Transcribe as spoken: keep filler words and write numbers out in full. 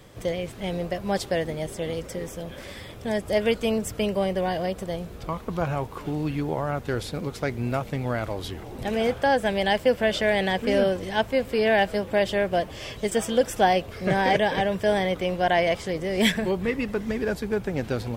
Today, I mean, much better than yesterday, too. So, you know, it's, everything's been going the right way today. Talk about how cool you are out there. So it looks like nothing rattles you. I mean, it does. I mean, I feel pressure and I feel yeah. I feel fear, I feel pressure, but it just looks like, you know, I don't I don't feel anything, but I actually do. Yeah. Well, maybe, but maybe that's a good thing. It doesn't